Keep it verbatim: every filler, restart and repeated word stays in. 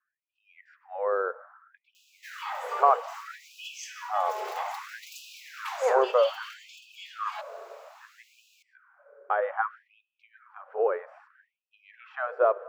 more not um more of a I have to do the voice. He shows up